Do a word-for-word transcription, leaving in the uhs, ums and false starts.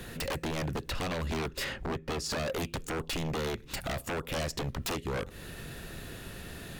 at the end of the tunnel here with this uh, eight to fourteen day uh, forecast in particular.